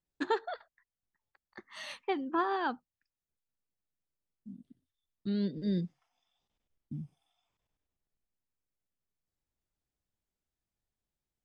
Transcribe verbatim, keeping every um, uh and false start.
เห็นภาพอืมอืม